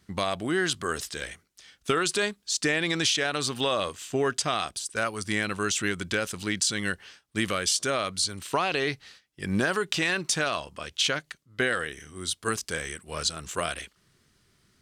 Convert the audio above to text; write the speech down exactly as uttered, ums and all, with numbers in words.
Bob Weir's birthday. Thursday, Standing in the Shadows of Love, Four Tops. That was the anniversary of the death of lead singer Levi Stubbs. And Friday, You Never Can Tell by Chuck Berry, whose birthday it was on Friday.